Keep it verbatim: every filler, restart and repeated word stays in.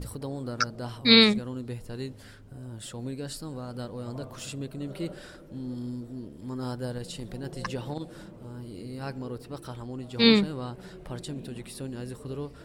خودمون در ده ورزشگران بهترین شامل گشتم و در آینده کوشش میکنیم که من در چمپیونات جهان یک مرتبه قهرمان جهان شوم و پرچم تاجیکستان عزیز خود رو